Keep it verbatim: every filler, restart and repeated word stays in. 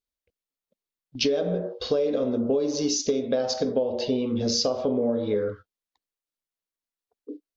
Jeb played on the Boise State basketball team his sophomore year.